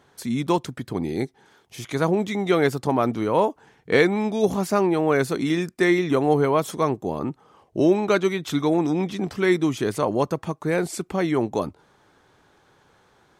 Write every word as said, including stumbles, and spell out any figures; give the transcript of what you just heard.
이도 투피토닉, 주식회사 홍진경에서 더 만두요, 엔구 화상영어에서 일 대일 영어회화 수강권, 온 가족이 즐거운 웅진 플레이 도시에서 워터파크 앤 스파 이용권,